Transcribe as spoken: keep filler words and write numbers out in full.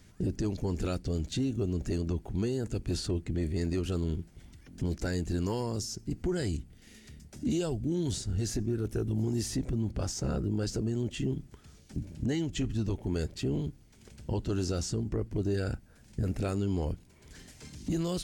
eu tenho um contrato antigo, eu não tenho documento, a pessoa que me vendeu já não não está entre nós, e por aí. E alguns receberam até do município no passado, mas também não tinham nenhum tipo de documento, tinham autorização para poder a, entrar no imóvel. E nós